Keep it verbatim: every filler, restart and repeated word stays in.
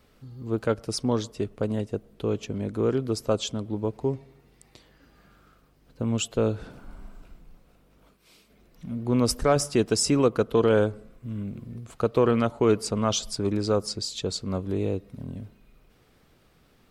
вы как-то сможете понять то, о чем я говорю, достаточно глубоко, потому что гуна-страсти — это сила, которая, в которой находится наша цивилизация сейчас, она влияет на нее.